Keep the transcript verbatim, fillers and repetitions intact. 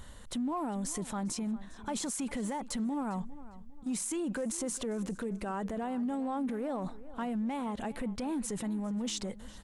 Tomorrow, said Fantine, I shall see Cosette tomorrow. You see, good sister of the good God, that I am no longer ill. I am mad. I could dance if anyone wished it.